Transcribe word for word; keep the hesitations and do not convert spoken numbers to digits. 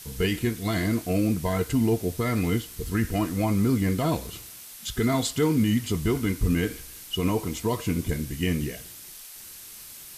Vacant land owned by two local families for three point one million dollars. This canal still needs a building permit, so no construction can begin yet.